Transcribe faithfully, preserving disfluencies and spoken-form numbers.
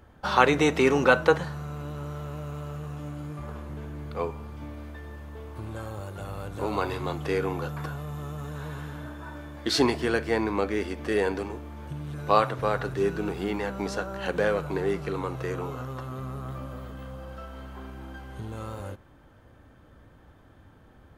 හරි දේ තේරුම් ගත්තද? ඔව්. ඔව් මනේ මම තේරුම් ගත්තා. ඉෂිනි කියලා කියන්නේ මගේ හිතේ ඇඳුණු පාට පාට දේදුණු හීනයක් මිසක් හැබෑවක් නෙවෙයි කියලා මම තේරුම් ගත්තා.